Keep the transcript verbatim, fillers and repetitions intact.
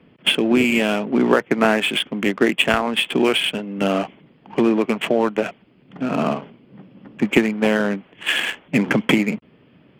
So we uh, we recognize it's going to be a great challenge to us, and uh, really looking forward to, uh, to getting there and, and competing.